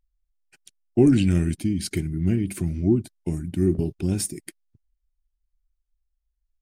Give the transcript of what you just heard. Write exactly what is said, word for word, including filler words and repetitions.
Ordinary teas can be made from wood or durable plastic.